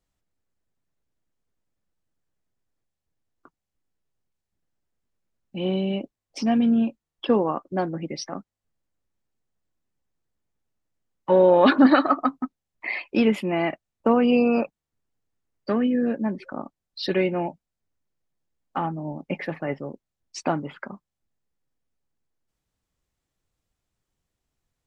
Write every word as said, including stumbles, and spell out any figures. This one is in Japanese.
えー、ちなみに今日は何の日でした？おー、いいですね。どういう、どういう、なんですか、種類の、あの、エクササイズをしたんですか？